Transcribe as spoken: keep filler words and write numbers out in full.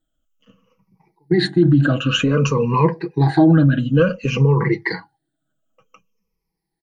Com és típic als oceans del nord, la fauna marina és molt rica.